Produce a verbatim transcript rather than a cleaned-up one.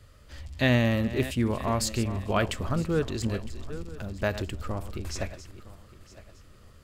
And if you are asking why two hundred, isn't it uh, better to craft the exact